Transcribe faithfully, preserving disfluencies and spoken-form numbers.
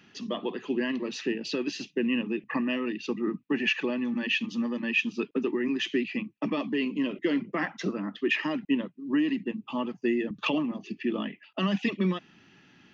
about what they call the Anglosphere. So this has been, you know, the primarily sort of British colonial nations and other nations that, that were English-speaking, about being, you know, going back to that, which had, you know, really been part of the um, Commonwealth, if you like. And I think we might